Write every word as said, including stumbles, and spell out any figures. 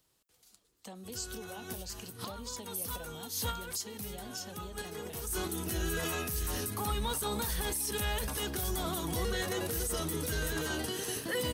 També es trobà que l'escriptori s'havia cremat i el seu mirall s'havia trencat.